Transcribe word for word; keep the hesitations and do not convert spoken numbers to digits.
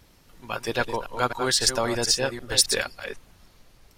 Baterako gakoez eztabaidatzea, bestea.